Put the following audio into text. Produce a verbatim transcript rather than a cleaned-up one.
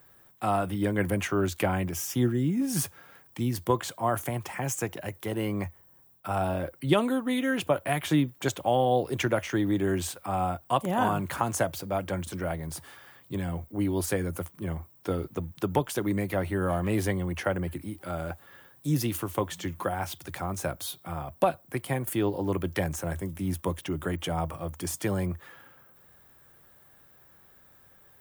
uh, the Young Adventurer's Guide series. These books are fantastic at getting uh, younger readers, but actually just all introductory readers uh, up yeah. on concepts about Dungeons and Dragons. You know, we will say that the you know the the, the books that we make out here are amazing, and we try to make it uh, easy for folks to grasp the concepts, uh, but they can feel a little bit dense, and I think these books do a great job of distilling